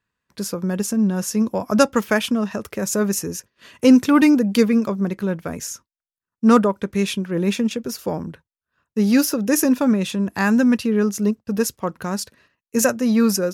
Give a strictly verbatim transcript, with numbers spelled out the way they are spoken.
practice of medicine, nursing, or other professional healthcare services, including the giving of medical advice. No doctor-patient relationship is formed. The use of this information and the materials linked to this podcast is at the user's